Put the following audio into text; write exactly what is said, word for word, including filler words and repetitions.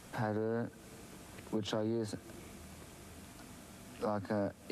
pattern which I use like a